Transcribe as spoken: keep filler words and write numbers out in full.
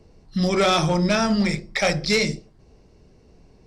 muraho namwe kaje